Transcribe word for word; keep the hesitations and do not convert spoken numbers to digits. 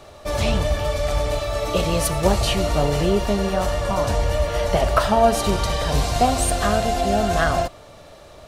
Think. It is what you believe in your heart that caused you to confess out of your mouth